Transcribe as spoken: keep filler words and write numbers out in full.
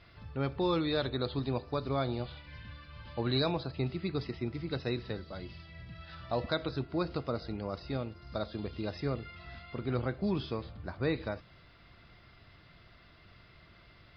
No me puedo olvidar que los últimos cuatro años obligamos a científicos y a científicas a irse del país, a buscar presupuestos para su innovación, para su investigación, porque los recursos, las becas,